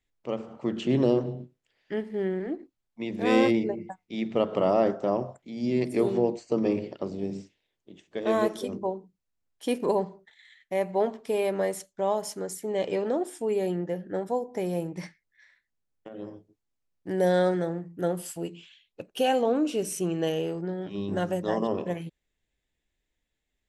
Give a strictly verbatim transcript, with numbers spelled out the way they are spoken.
pra curtir, né? Uhum. Me Ah, que ver legal. e ir pra praia e tal. E eu Sim. volto também, às vezes. A gente fica Ah, que revezando. bom. Que bom. É bom porque é mais próximo, assim, né? Eu não fui ainda, não voltei ainda. Caramba. Não, não, não fui. É porque é longe, assim, né? Eu não, na Sim. Não, verdade, para não. ir.